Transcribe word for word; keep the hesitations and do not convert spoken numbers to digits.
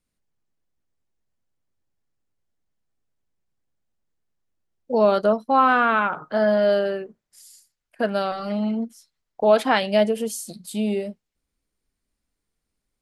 我的话，呃，可能国产应该就是喜剧。